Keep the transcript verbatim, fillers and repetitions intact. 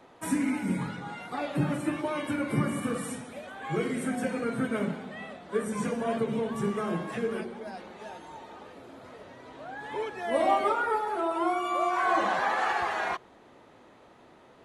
I pass the mic to the priestess. Ladies and gentlemen, Finna, this is your microphone tonight. Kill it.